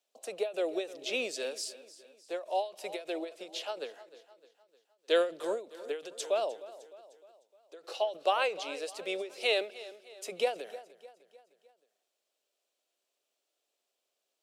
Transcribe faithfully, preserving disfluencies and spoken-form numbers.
together with Jesus, they're all together with each other. They're a group. They're the twelve. They're called by Jesus to be with him together.